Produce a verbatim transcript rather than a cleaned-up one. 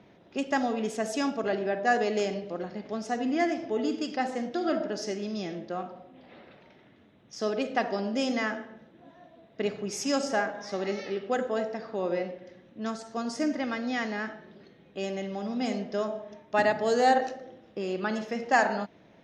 que esta movilización por la libertad de Belén, por las responsabilidades políticas en todo el procedimiento, sobre esta condena prejuiciosa sobre el cuerpo de esta joven, nos concentre mañana en el monumento para poder eh, manifestarnos